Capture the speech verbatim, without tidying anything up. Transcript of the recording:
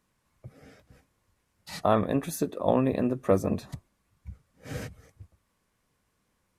I'm interested only in the present.